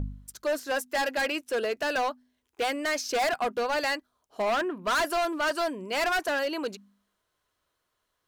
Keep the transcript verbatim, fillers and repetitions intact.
West coast रस्त्यार गाडी चलयतालों तेन्ना शॅर ऑटोवाल्यान हॉर्न वाजोवन वाजोवन नॅर्वां चाळयलीं म्हजीं.